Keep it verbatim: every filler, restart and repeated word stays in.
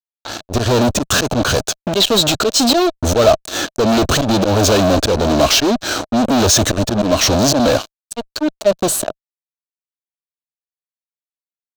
Des réalités très concrètes. Des choses du quotidien. Voilà, comme le prix des denrées alimentaires dans les marchés ou la sécurité de nos marchandises en mer. C'est tout à fait ça.